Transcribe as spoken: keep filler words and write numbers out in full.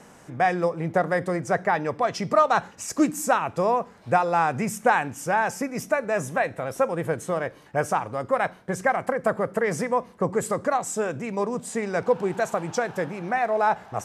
Bello l'intervento di Zaccagno, poi ci prova squizzato dalla distanza, si distende Svental, estremo difensore eh, sardo. Ancora Pescara, trentaquattresimo, con questo cross di Moruzzi, il colpo di testa vincente di Merola. Ma